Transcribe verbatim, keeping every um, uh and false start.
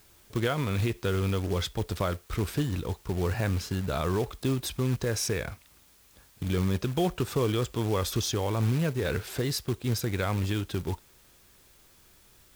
Programmen hittar du under vår Spotify-profil och på vår hemsida rockdudes punkt se. Glöm inte bort att följa oss på våra sociala medier, Facebook, Instagram, YouTube och